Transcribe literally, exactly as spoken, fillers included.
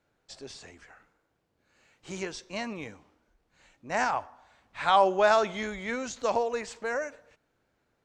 the Savior. He is in you. Now, how well you use the Holy Spirit